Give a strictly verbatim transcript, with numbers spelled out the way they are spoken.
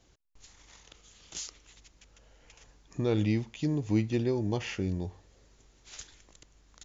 наливкин выделил машину